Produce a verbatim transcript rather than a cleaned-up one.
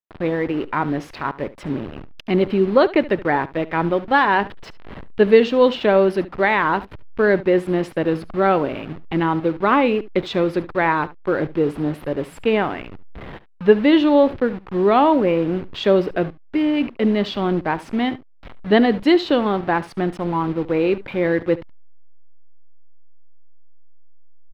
clarity on this topic to me. And if you look at the graphic on the left, the visual shows a graph for a business that is growing, and on the right, it shows a graph for a business that is scaling. The visual for growing shows a big initial investment, then additional investments along the way paired with